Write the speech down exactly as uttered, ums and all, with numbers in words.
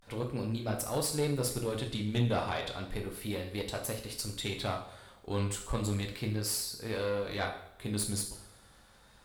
drücken und niemals ausleben. Das bedeutet, die Minderheit an Pädophilen wird tatsächlich zum Täter und konsumiert Kindes, äh, ja, Kindesmissbrauch.